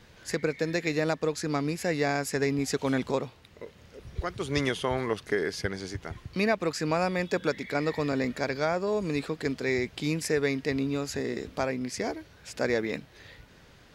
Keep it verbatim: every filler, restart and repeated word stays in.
Se pretende que ya en la próxima misa ya se dé inicio con el coro. ¿Cuántos niños son los que se necesitan? Mira, aproximadamente platicando con el encargado, me dijo que entre quince, veinte niños eh, para iniciar estaría bien.